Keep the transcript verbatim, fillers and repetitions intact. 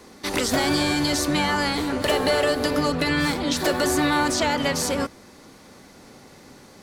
Признание не смелое, проберут до глубины, чтобы замолчать для всех.